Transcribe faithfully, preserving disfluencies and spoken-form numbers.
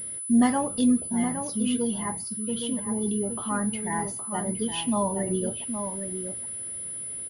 Metal implants usually have sufficient radio contrast that additional radio